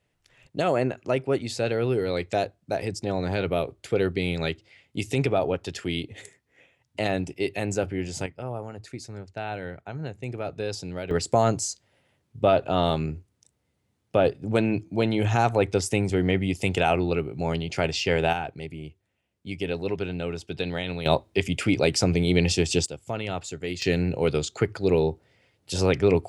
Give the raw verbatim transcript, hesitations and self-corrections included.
No, and like what you said earlier, like that that hits nail on the head about Twitter being like you think about what to tweet and it ends up you're just like, "Oh, I want to tweet something with that," or "I'm going to think about this and write a response." But um but when when you have like those things where maybe you think it out a little bit more and you try to share that, maybe you get a little bit of notice, but then randomly I'll, if you tweet like something, even if it's just a funny observation or those quick little just like little